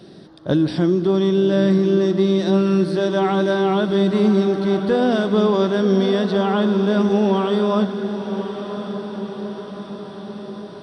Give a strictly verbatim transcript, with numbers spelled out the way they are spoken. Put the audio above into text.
الحمد لله الذي أنزل على عبده الكتاب ولم يجعل له عوجا